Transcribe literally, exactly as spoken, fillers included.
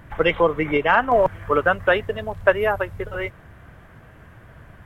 precordillerano, por lo tanto ahí tenemos tareas, reitero, de